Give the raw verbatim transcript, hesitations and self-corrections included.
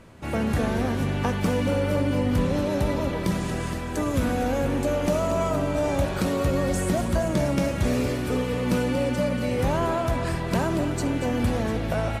Aku menunggu Tuhan tolong aku, setengah mati ku mengejar dia, namun cintanya tak